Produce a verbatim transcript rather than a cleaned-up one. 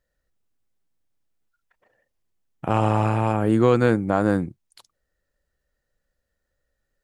아, 이거는 나는